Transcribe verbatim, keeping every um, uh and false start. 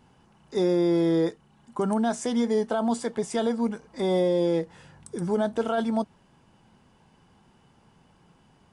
eh, con una serie de tramos especiales dur eh, durante el rally motor.